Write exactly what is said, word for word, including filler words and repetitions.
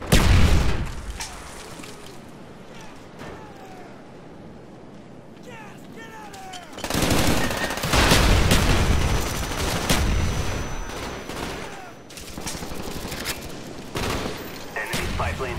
Plane